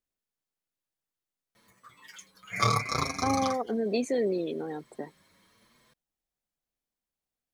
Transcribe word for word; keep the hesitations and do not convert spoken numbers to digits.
ああ、あのディズニーのやつ。